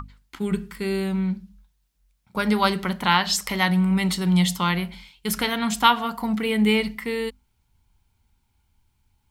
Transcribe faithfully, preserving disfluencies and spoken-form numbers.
porque quando eu olho para trás, se calhar em momentos da minha história, eu se calhar não estava a compreender que